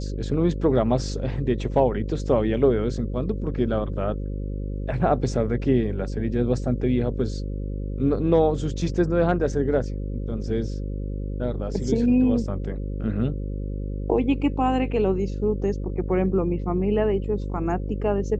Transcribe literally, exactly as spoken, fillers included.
es uno de mis programas, de hecho, favoritos. Todavía lo veo de vez en cuando porque la verdad, a pesar de que la serie ya es bastante vieja, pues no, no, sus chistes no dejan de hacer gracia. Entonces, la verdad sí lo disfruto Sí, bastante. Ujú. oye, qué padre que lo disfrutes, porque por ejemplo, mi familia de hecho es fanática de ese